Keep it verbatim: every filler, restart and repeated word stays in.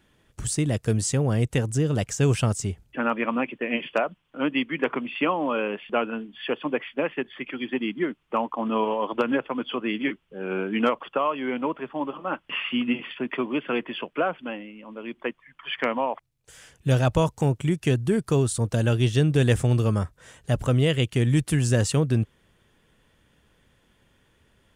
poussé la commission à interdire l'accès au chantier. C'est un environnement qui était instable. Un des buts de la commission, euh, c'est dans une situation d'accident, c'est de sécuriser les lieux. Donc, on a ordonné la fermeture des lieux. Euh, une heure plus tard, il y a eu un autre effondrement. Si les secouristes auraient été sur place, ben, on aurait peut-être eu plus qu'un mort. Le rapport conclut que deux causes sont à l'origine de l'effondrement. La première est que l'utilisation d'une